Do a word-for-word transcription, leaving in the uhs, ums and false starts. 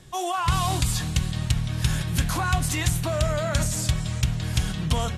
Out, the clouds disperse, but